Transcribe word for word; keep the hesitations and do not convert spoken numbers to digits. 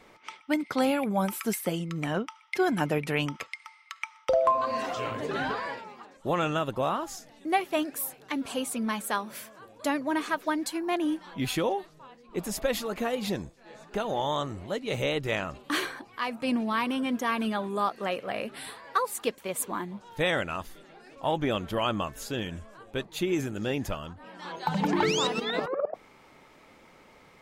when Claire wants to say no to another drink. Want another glass? No thanks, I'm pacing myself. Don't want to have one too many. You sure? It's a special occasion. Go on, let your hair down. I've been whining and dining a lot lately. I'll skip this one. Fair enough. I'll be on dry month soon, but cheers in the meantime.